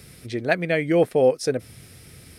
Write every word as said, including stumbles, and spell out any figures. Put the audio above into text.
Let me know your thoughts and